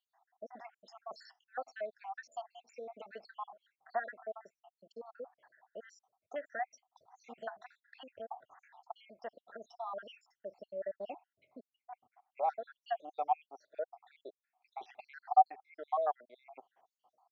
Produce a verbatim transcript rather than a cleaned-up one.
individual skills and tasks that each individual categories do is different, and there are different people and different personalities within your area. Right, and the most respect to you. Because you are when you